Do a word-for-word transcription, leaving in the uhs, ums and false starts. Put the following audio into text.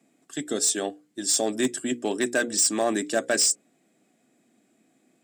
Précaution, ils sont détruits pour rétablissement des capacités